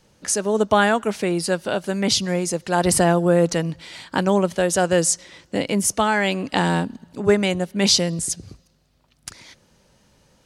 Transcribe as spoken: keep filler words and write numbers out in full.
of all the biographies of, of the missionaries, of Gladys Aylward and, and all of those others, the inspiring uh, women of missions.